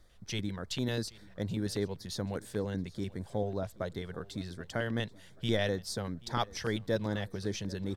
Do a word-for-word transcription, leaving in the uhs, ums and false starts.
J D Martinez, and he was able to somewhat fill in the gaping hole left by David Ortiz's retirement. He added some top trade deadline acquisitions in Nathan